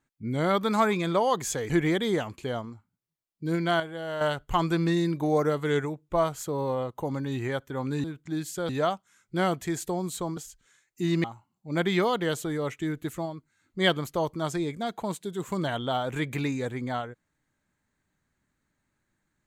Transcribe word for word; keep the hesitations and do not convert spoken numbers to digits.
Nöden har ingen lag, säg. Hur är det egentligen? Nu när eh, pandemin går över Europa så kommer nyheter om nya utlyser nya nödtillstånd som i och när det gör det så görs det utifrån medlemsstaternas egna konstitutionella regleringar.